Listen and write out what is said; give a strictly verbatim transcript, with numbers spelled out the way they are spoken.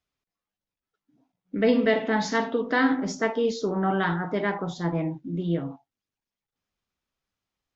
Behin bertan sartuta, ez dakizu nola aterako zaren, dio.